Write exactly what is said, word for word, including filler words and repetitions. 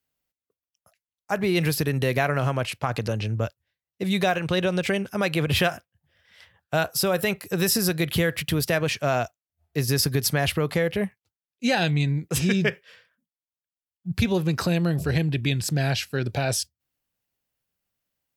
I'd be interested in Dig. I don't know how much Pocket Dungeon, but if you got it and played it on the train, I might give it a shot. Uh, so I think this is a good character to establish. Uh, is this a good Smash Bro character? Yeah, I mean, he. People have been clamoring for him to be in Smash for the past